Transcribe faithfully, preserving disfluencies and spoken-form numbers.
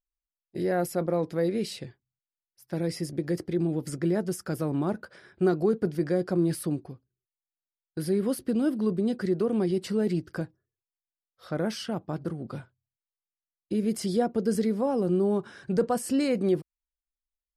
«Я собрал твои вещи», — стараясь избегать прямого взгляда, сказал Марк, ногой подвигая ко мне сумку. За его спиной в глубине коридора маячила Ритка. Хороша подруга. И ведь я подозревала, но до последнего